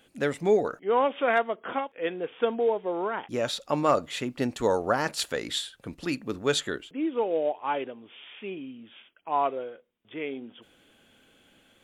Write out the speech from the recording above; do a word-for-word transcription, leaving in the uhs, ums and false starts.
There's more. You also have a cup and the symbol of a rat. Yes, a mug shaped into a rat's face, complete with whiskers. These are all items seized out of James